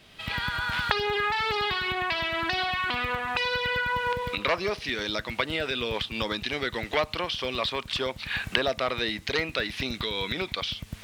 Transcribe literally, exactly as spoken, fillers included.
Radio Ocio, en la compañía de los noventa y nueve coma cuatro, son las ocho de la tarde y treinta y cinco minutos.